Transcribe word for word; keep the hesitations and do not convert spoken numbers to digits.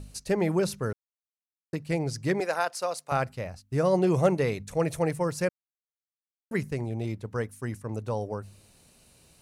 It's Timmy Whisper, King's Give Me the Hot Sauce podcast. The all-new Hyundai twenty twenty-four Santa. Everything you need to break free from the dull work.